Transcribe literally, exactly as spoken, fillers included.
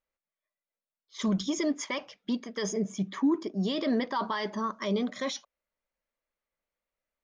Zu diesem Zweck bietet das Institut jedem Mitarbeiter einen Crashkurs.